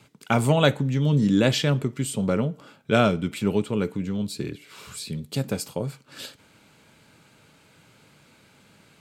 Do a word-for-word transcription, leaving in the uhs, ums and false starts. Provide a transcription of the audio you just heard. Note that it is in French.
Avant la Coupe du Monde, il lâchait un peu plus son ballon. Là, depuis le retour de la Coupe du Monde, c'est, c'est une catastrophe.